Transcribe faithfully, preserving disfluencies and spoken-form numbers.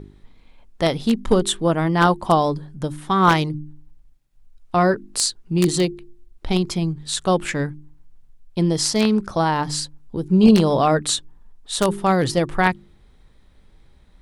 that he puts what are now called the fine arts, music, painting, sculpture, in the same class with menial arts so far as their practice